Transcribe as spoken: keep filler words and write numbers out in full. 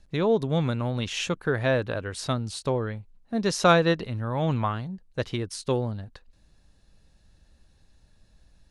The old woman only shook her head at her son's story and decided in her own mind that he had stolen it.